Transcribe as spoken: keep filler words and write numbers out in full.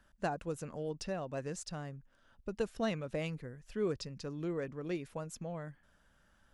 That was an old tale by this time, but the flame of anger threw it into lurid relief once more.